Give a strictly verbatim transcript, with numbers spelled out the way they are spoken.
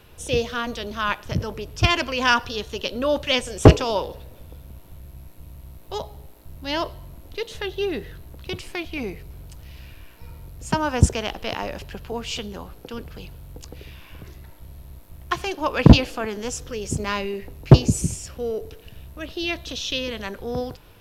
say hand on heart that they'll be terribly happy if they get no presents at all. Oh, well, good for you, good for you. Some of us get it a bit out of proportion though, don't we? I think what we're here for in this place now, peace, hope, we're here to share in an old